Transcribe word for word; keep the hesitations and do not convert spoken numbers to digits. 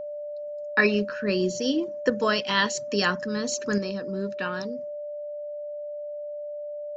"Are you crazy?" the boy asked the alchemist when they had moved on.